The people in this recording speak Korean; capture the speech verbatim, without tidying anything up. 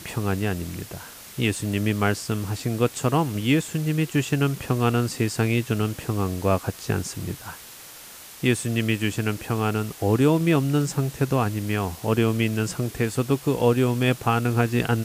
평안이 아닙니다. 예수님이 말씀하신 것처럼 예수님이 주시는 평안은 세상이 주는 평안과 같지 않습니다. 예수님이 주시는 평안은 어려움이 없는 상태도 아니며 어려움이 있는 상태에서도 그 어려움에 반응하지 않는